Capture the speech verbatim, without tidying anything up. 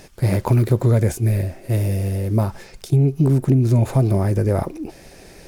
えー、この曲がですね、えー、まあキングクリムゾンファンの間では